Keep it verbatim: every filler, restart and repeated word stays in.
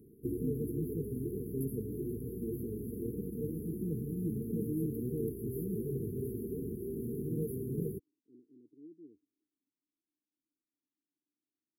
Eller dræbe